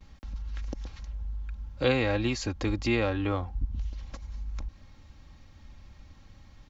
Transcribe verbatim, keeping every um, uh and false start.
эй алиса ты где алле